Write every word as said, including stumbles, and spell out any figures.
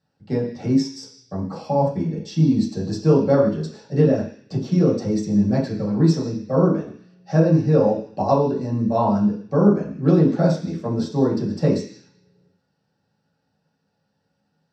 Again, tastes from coffee to cheese to distilled beverages. I did a tequila tasting in Mexico, and recently bourbon. Heaven Hill bottled in bond bourbon really impressed me from the story to the taste.